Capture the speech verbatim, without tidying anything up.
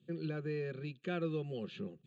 La de Ricardo Mollo.